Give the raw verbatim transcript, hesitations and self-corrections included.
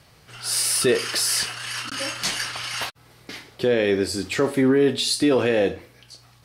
six. Okay, this is Trophy Ridge Steelhead.